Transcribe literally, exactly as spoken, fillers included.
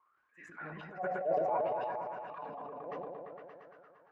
Sie ist eine